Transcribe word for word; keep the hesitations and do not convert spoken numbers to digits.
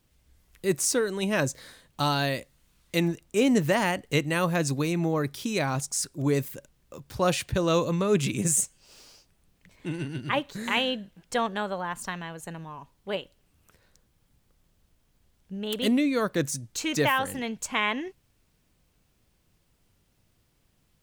It certainly has. Uh, and in that, it now has way more kiosks with plush pillow emojis. I, I don't know the last time I was in a mall. Wait. Maybe in New York, it's twenty ten. Different.